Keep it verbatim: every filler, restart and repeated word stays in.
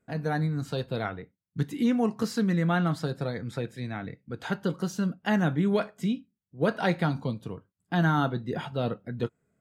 قدرانين نسيطر عليه. بتقيموا القسم اللي ما لنا مسيطر مسيطرين عليه، بتحط القسم أنا بوقتي what I can control. أنا بدي أحضر الدكتور